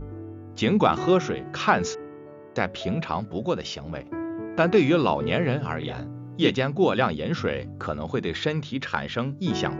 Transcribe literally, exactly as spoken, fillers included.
尽管喝水看似再平常不过的行为，但对于老年人而言，夜间过量饮水可能会对身体产生意想